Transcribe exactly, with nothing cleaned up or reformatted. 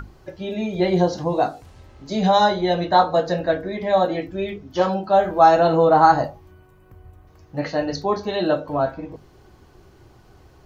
अकेली यही हश्र होगा। जी हाँ, ये अमिताभ बच्चन का ट्वीट है और ये ट्वीट जमकर वायरल हो रहा है। नेक्स्ट नाइन स्पोर्ट्स के लिए लव कुमार की रिपोर्ट।